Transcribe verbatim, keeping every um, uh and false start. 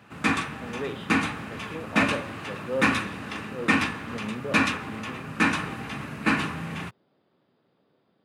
in which the king ordered the girl to be killed in the middle of the evening.